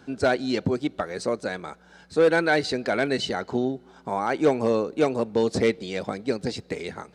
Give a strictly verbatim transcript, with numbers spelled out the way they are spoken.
在伊也不会去别个所在嘛，所以咱爱先甲咱的社区吼啊，用好用好无车电的环境，这是第一项。